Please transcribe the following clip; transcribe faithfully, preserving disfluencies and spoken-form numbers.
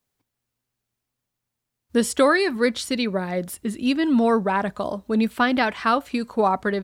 The story of Rich City Rides is even more radical when you find out how few cooperative